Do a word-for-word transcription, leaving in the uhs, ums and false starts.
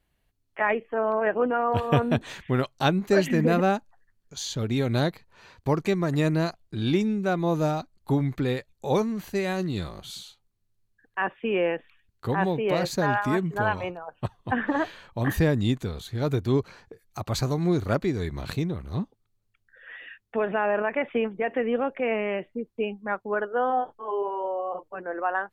Kaixo, egunon. Bueno, antes de nada, sorionak, porque mañana Linda Moda cumple once años. Así es. ¿Cómo Así pasa es, el nada tiempo? Más, nada menos. once añitos, fíjate tú, ha pasado muy rápido, imagino, ¿no? Pues la verdad que sí, ya te digo que sí, sí, me acuerdo, bueno, el balance